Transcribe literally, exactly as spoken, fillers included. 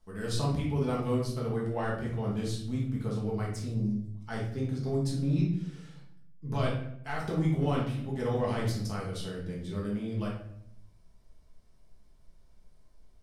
where there are some people that I'm going to spend a waiver wire pick on this week because of what my team I think is going to need. But after week one, people get overhyped sometimes on certain things. You know what I mean? Like,